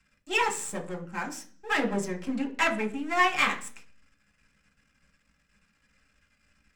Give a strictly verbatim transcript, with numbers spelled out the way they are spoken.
"Yes," said Little Claus, "my wizard can do everything that I ask."